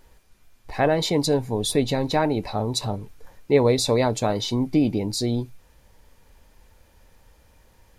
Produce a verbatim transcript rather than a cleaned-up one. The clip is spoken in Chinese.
台南县政府遂将佳里糖厂列为首要转型地点之一。